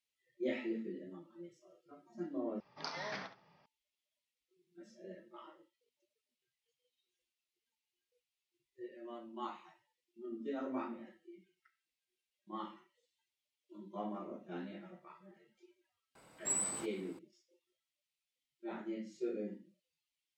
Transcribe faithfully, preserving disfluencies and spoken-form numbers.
يحلف الإمام عليه الصلاة والسلام حسب موازين مسألة معروفة. الإمام ما حلف ننطي أربعمائة دينار ما حلف ننطى مرة ثانية أربعمائة دينار بعدين سئل